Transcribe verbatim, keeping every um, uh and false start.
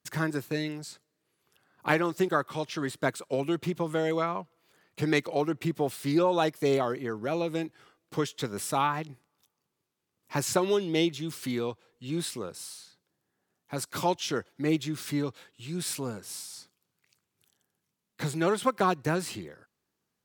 these kinds of things. I don't think our culture respects older people very well, can make older people feel like they are irrelevant, pushed to the side. Has someone made you feel useless? Has culture made you feel useless? Because notice what God does here.